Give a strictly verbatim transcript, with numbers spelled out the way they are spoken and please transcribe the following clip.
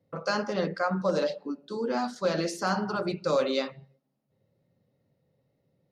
importante en el campo de la escultura fue Alessandro Vittoria.